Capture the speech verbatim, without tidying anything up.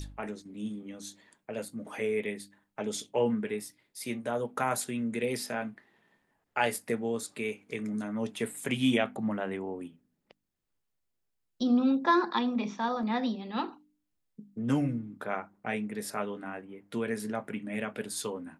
a los niños, a las mujeres, a los hombres, si en dado caso ingresan a este bosque en una noche fría como la de hoy. Y nunca ha ingresado nadie, ¿no? Nunca ha ingresado nadie. Tú eres la primera persona.